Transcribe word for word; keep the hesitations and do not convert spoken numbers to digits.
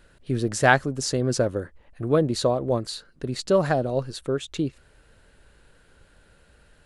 He was exactly the same as ever, and Wendy saw at once that he still had all his first teeth.